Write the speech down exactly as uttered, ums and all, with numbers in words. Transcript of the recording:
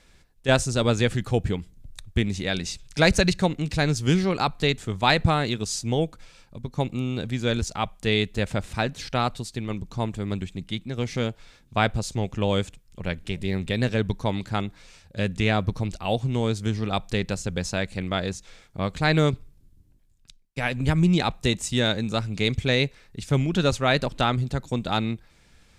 Das ist aber sehr viel Copium, bin ich ehrlich. Gleichzeitig kommt ein kleines Visual-Update für Viper, ihre Smoke bekommt ein visuelles Update. Der Verfallsstatus, den man bekommt, wenn man durch eine gegnerische Viper-Smoke läuft oder den generell bekommen kann, äh, der bekommt auch ein neues Visual-Update, dass der besser erkennbar ist. Äh, kleine ja, ja, Mini-Updates hier in Sachen Gameplay. Ich vermute, dass Riot auch da im Hintergrund an